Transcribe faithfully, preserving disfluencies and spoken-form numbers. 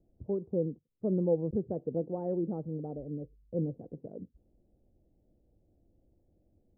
important from the mobile perspective? Like, why are we talking about it in this in this episode?